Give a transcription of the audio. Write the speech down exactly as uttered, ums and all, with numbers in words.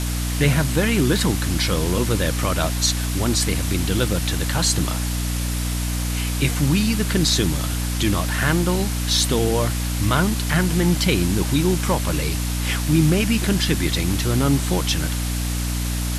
They have very little control over their products once they have been delivered to the customer. If we, the consumer, do not handle, store, mount and maintain the wheel properly, we may be contributing to an unfortunate